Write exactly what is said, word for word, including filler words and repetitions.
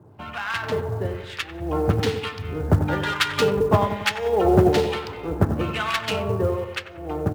Looking for more, young and old.